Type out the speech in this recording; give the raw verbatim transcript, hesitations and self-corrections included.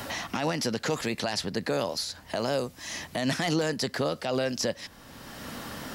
I went to the cookery class with the girls, hello, and I learned to cook, I learned to